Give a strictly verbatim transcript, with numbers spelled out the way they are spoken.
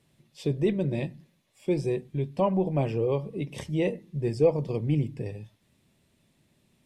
Ce Démenais faisait le tambour-major et criait des ordres militaires.